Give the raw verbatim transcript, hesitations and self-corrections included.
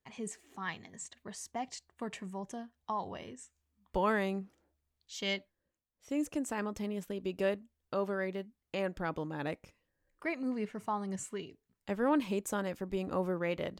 at his finest. Respect for Travolta always. Boring. Shit. Things can simultaneously be good, overrated, and problematic. Great movie for falling asleep. Everyone hates on it for being overrated.